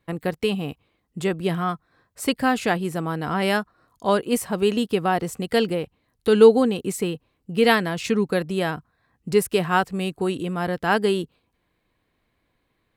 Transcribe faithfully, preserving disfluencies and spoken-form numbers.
کرتے ہیں جب یہاں سکھا شاہی زمانہ آیا اور اس حویلی کے وارث نکل گئے تو لوگوں نے اسے گرانا شروع کر دیا جس کے ہاتھ میں کوئی عمارت آ گئی۔